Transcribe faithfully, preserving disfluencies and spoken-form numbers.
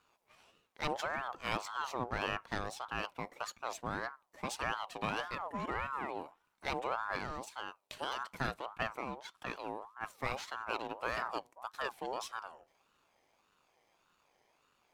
I'm joined as usual by policy director Chris Griswold. Chris, how are you today? I'm good, how are you? I'm doing well. It's a canned coffee beverage that you are fresh and ready to go. The coffee is hot.